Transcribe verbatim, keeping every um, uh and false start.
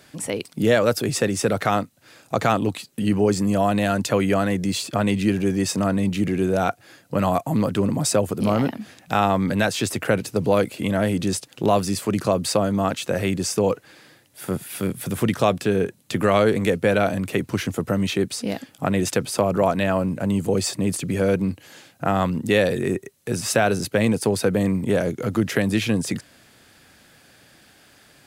seat. Yeah, well, that's what he said. He said, I can't I can't look you boys in the eye now and tell you I need this, I need you to do this and I need you to do that when I, I'm not doing it myself at the yeah. moment. Um, and that's just a credit to the bloke. You know, he just loves his footy club so much that he just thought for, for, for the footy club to, to grow and get better and keep pushing for premierships, yeah. I need to step aside right now and a new voice needs to be heard. And um, yeah, it, as sad as it's been, it's also been yeah a good transition. And six